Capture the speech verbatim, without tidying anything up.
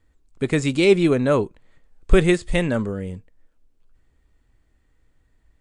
because he gave you a note, put his PIN number in.